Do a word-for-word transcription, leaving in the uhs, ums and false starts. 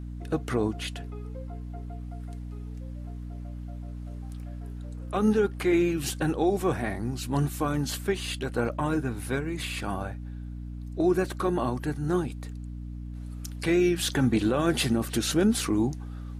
approached. Under caves and overhangs one finds fish that are either very shy or that come out at night. Caves can be large enough to swim through,